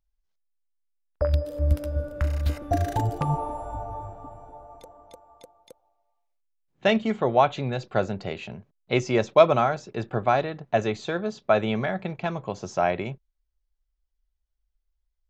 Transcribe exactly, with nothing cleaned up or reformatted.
Thank you for watching this presentation. A C S Webinars is provided as a service by the American Chemical Society